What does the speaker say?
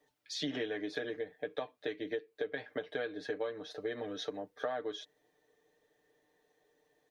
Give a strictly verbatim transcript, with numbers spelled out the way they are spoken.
Siililegi selge, et apteegikette pehmelt öeldes ei vaimusta võimalus oma praegust